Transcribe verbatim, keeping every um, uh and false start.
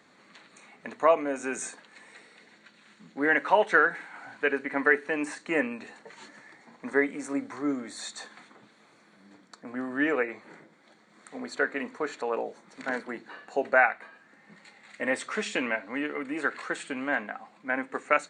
And the problem is, is we're in a culture that has become very thin-skinned and very easily bruised. And we really, when we start getting pushed a little, sometimes we pull back. And as Christian men, we, these are Christian men now, men who profess